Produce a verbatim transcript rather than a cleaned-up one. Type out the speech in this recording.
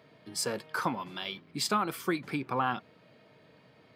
and said, "Come on, mate, you're starting to freak people out."